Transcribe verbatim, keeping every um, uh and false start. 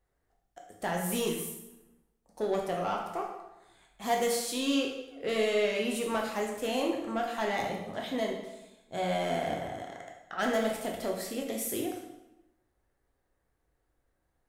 تعزيز قوة الرابطة. هذا الشيء يجي بمرحلتين. مرحلة إنه إحنا عنا مكتب توثيق يصير،